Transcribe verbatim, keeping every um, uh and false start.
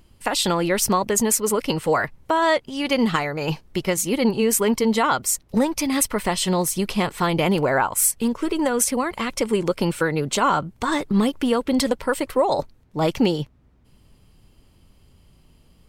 Professional your small business was looking for. But you didn't hire me because you didn't use LinkedIn Jobs. LinkedIn has professionals you can't find anywhere else, including those who aren't actively looking for a new job, but might be open to the perfect role, like me.